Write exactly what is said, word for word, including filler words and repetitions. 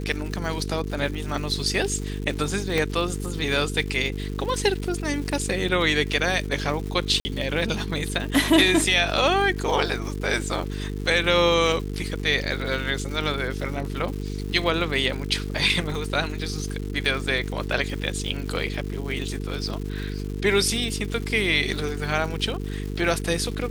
que nunca me ha gustado tener mis manos sucias. Entonces veía todos estos videos de que cómo hacer tu slime casero y de que era dejar un cochinero en la mesa. Y decía, ay, cómo les gusta eso. Pero fíjate, regresando a lo de Fernanfloo, yo igual lo veía mucho. Me gustaban mucho sus videos de como tal G T A cinco y Happy Wheels y todo eso. Pero sí, siento que los dejara mucho. Pero hasta eso creo